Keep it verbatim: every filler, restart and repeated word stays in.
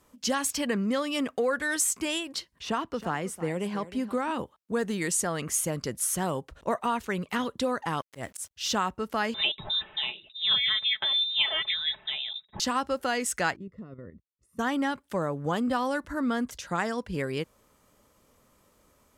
Just hit a million orders stage? Shopify's there to help you grow. Whether you're selling scented soap or offering outdoor outfits, Shopify... Shopify's got you covered. Sign up for a one dollar per month trial period